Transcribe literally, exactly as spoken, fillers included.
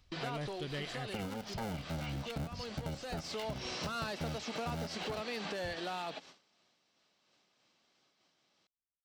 dato ufficiale eravamo in possesso, ma è stata superata sicuramente la